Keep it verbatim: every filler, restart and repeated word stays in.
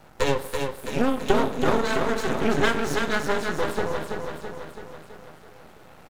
If you don't know that person, you've never seen that person before.